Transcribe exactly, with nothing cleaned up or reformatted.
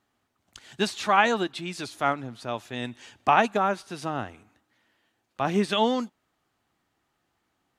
This trial that Jesus found himself in by God's design, by his own